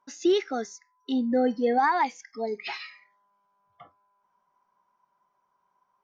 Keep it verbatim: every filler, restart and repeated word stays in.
hijos y no llevaba escolta.